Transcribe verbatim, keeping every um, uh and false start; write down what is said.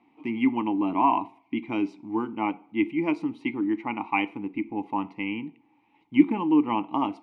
something you want to let off, because we're not, if you have some secret you're trying to hide from the people of Fontaine, you can load it on us,